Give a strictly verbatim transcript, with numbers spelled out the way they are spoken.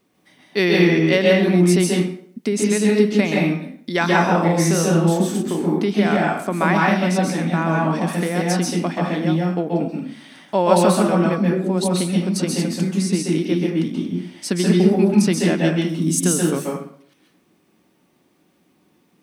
øh, alle mulige ting. Det er slet ikke det plan, jeg har organiseret vores hus på. Det her for mig handler simpelthen bare om at have færre ting og have mere orden. Og også at holde op med at bruge vores penge på ting, som dybest set ikke er vigtige. Så vi vil bruge ting, der er vigtige i stedet for.